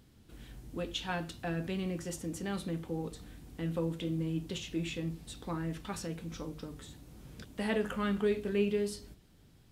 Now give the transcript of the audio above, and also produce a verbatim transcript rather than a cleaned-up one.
which had uh, been in existence in Ellesmere Port, involved in the distribution, supply of Class A controlled drugs. The head of the crime group, the leaders,